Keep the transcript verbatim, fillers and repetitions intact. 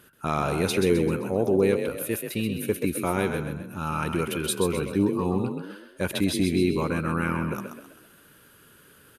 Uh, yesterday we went all the way up to fifteen fifty-five, and uh, I do have to disclose I do own F T C V, bought in around